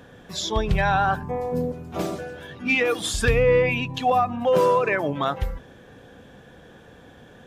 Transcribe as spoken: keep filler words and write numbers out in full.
sonhar. E eu sei que o amor é uma